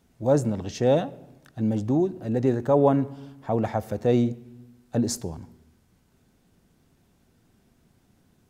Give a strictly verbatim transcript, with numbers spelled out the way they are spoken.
وزن الغشاء المشدود الذي يتكون حول حفتي الاسطوانة.